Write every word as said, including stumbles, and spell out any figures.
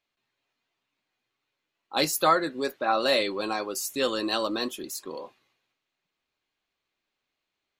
I started with ballet when I was still in elementary school.